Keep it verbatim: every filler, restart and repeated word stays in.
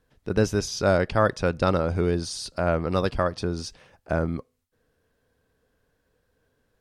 that there's this uh, character, Dunner, who is um, another character's um,